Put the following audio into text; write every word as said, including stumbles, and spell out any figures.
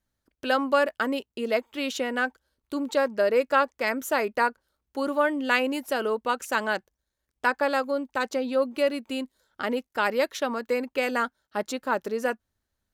Plumber आनी इलॅक्ट्रिशियनाक तुमच्या दरेका कॅम्पसाईटाक पुरवण लायनी चलोवपाक सांगात, ताका लागून तांचें योग्य रितीन आनी कार्यक्षमतेन केलां हाची खात्री जाता.